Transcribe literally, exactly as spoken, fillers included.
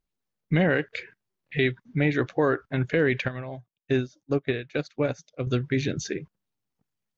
Marrick, a major port and ferry terminal, is located just west of the regency.